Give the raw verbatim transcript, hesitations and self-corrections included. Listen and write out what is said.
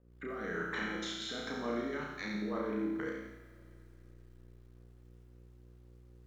Playa Cats, Santa Maria, and Guadalupe.